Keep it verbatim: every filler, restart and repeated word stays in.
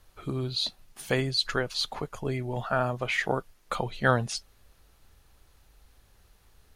whose phase drifts quickly will have a short coherence.